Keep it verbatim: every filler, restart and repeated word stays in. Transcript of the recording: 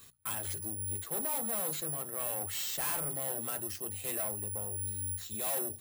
از روی تو ماه آسمان را شرم آمد و شد هلال باریک، یا